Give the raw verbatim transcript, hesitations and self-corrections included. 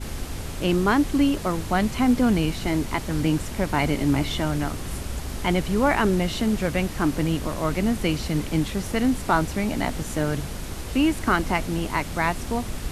a monthly or one-time donation at the links provided in my show notes. And if you are a mission-driven company or organization interested in sponsoring an episode, please contact me at gradschool